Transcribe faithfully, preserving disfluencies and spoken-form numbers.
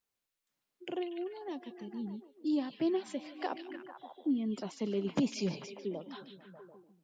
Reúnen a Catherine y apenas escapan, mientras el edificio explota.